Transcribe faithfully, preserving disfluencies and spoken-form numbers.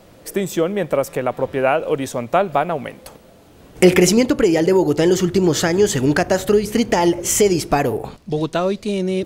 extinción, mientras que la propiedad horizontal va en aumento. El crecimiento predial de Bogotá en los últimos años, según Catastro Distrital, se disparó. Bogotá hoy tiene